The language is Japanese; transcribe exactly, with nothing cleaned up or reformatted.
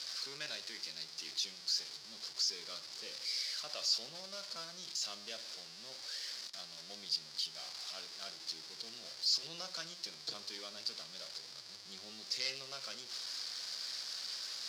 含めないといけないっていうチューン線の特性があって、あとはその中にさんびゃっぽんのあのもみじの木があるあるっていうことも、その中にっていうのもちゃんと言わないとダメだと思う。日本の庭園の中に